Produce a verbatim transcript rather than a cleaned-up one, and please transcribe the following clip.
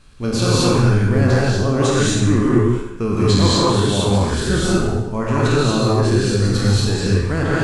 When someone in the grand largest group, though those colors are simple, are just as obvious as the principles of the grand